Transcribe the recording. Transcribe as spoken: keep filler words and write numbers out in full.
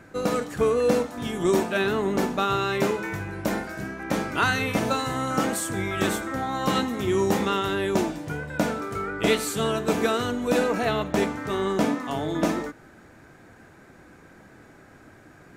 Cup you rode down the bayou, my bun, sweetest one, you my oh. This son of a gun will have big fun on